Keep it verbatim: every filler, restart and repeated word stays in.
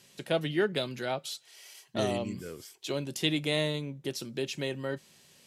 to cover your gumdrops. Yeah, um, you need those. Join the Titty Gang, get some bitch made merch.